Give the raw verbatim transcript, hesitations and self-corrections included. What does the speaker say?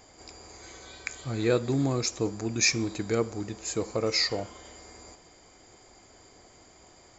а я думаю что в будущем у тебя будет все хорошо